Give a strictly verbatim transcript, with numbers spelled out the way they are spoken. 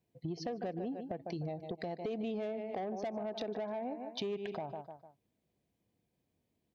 भीषण गर्मी पड़ती है। तो कहते भी हैं कौन सा माह चल रहा है, चैत का।